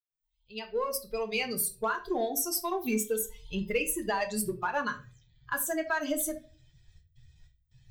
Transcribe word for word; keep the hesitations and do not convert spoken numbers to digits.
Em agosto, pelo menos quatro onças foram vistas em três cidades do Paraná. A Sanepar recebeu